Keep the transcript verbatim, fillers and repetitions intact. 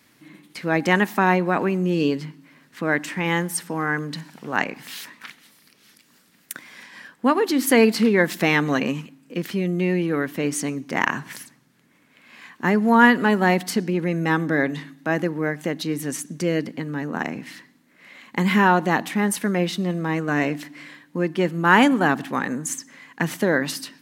to identify what we need for a transformed life. What would you say to your family if you knew you were facing death? I want my life to be remembered by the work that Jesus did in my life, and how that transformation in my life would give my loved ones a thirst